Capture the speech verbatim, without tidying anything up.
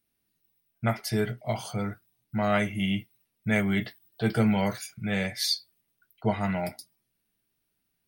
Natur ochr mae hi newid dy gymorth nes gwahanol.